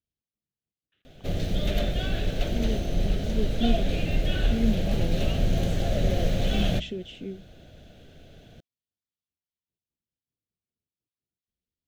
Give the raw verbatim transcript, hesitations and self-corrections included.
是那个居民楼的居民社区。